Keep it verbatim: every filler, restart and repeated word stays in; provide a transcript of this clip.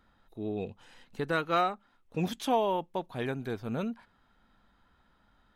게다가 공수처법 관련돼서는